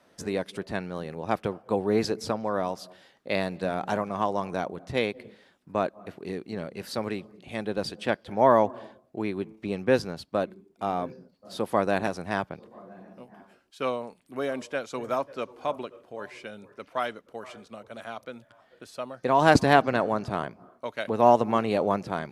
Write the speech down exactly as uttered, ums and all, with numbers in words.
the extra ten million. We'll have to go raise it somewhere else, and uh, I don't know how long that would take. But if you know, if somebody handed us a check tomorrow, we would be in business. But um, so far, that hasn't happened. So the way I understand it, so without the public portion, the private portion is not going to happen this summer? It all has to happen at one time. Okay. With all the money at one time.